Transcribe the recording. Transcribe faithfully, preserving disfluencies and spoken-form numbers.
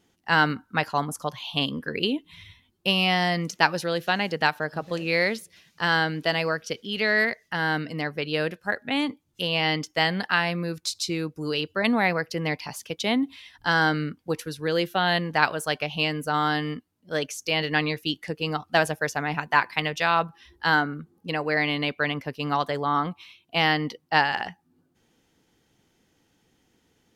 Um, my column was called Hangry. And that was really fun. I did that for a couple okay. years. Um, then I worked at Eater um, in their video department. And then I moved to Blue Apron, where I worked in their test kitchen, um, which was really fun. That was like a hands-on, like standing on your feet cooking. That was the first time I had that kind of job, um, you know, wearing an apron and cooking all day long. And uh,